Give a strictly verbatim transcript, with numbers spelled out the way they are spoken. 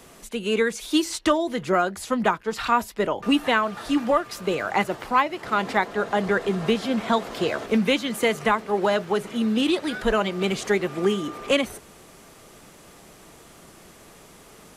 Investigators, he stole the drugs from Doctors Hospital. We found he works there as a private contractor under Envision Healthcare. Envision says Doctor Webb was immediately put on administrative leave. In a